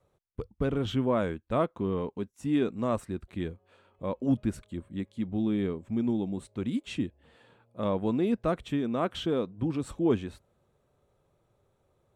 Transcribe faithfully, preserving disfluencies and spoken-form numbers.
переживають, так, оці наслідки утисків, які були в минулому сторіччі, вони так чи інакше дуже схожі.